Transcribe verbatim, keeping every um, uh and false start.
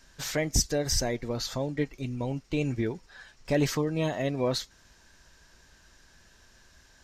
The Friendster site was founded in Mountain View, California and was